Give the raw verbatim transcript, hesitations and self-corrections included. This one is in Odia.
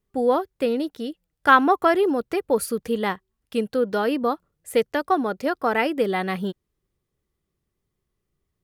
ପୁଅ ତେଣିକି କାମ କରି ମୋତେ ପୋଷୁଥିଲା, କିନ୍ତୁ ଦଇବ ସେତକ ମଧ୍ୟ କରାଇ ଦେଲା ନାହିଁ ।